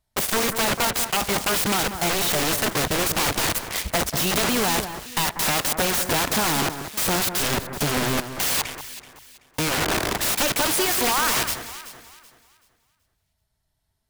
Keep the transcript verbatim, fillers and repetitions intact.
forty-five bucks off your first month. Any shows that Rippers contact. That's G W F at Talkspace dot com slash G W F. Hey, come see us live.